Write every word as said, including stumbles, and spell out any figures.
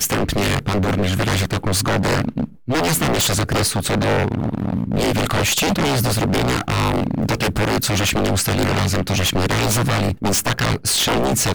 wstępnie pan burmistrz wyrazi taką zgodę. No nie znam jeszcze zakresu co do jej wielkości, to jest do zrobienia, a do tej pory, co żeśmy nie ustalili razem, to żeśmy realizowali, więc taka strzelnica,